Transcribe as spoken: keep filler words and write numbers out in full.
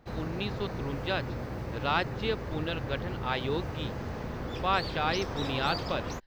उन्नी सौ त्रुंजा च राज्य पुनर्गठन आयोग गी भाशाई बुनियाद पर